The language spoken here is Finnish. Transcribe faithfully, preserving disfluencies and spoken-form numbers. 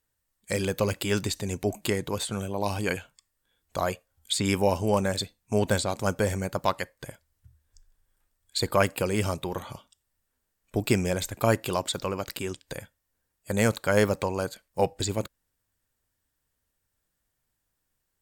Ellet ole kiltisti, niin pukki ei tuo sinulle lahjoja. Tai siivoa huoneesi, muuten saat vain pehmeitä paketteja. Se kaikki oli ihan turhaa. Pukin mielestä kaikki lapset olivat kilttejä, ja ne, jotka eivät olleet, oppisivat